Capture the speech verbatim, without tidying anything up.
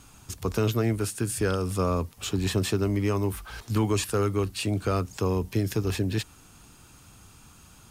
Potężna inwestycja za sześćdziesiąt siedem milionów. Długość całego odcinka to pięćset osiemdziesiąt